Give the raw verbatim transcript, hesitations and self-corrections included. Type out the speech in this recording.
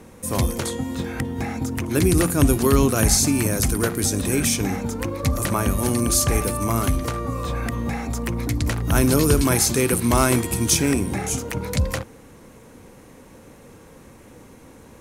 thought. Let me look on the world I see as the representation of my own state of mind. I know that my state of mind can change.